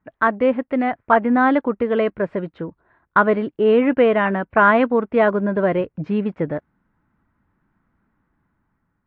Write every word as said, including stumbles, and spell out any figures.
അദ്ദേഹത്തിന് പതിനാല് കുട്ടികളെ പ്രസവിച്ചു. അവരിൽ ഏഴുപേരാണ് പ്രായപൂർത്തിയാകുന്നതുവരെ ജീവിച്ചത്.